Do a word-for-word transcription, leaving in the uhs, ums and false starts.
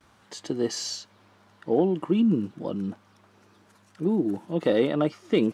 to this all green one. Ooh, okay, and I think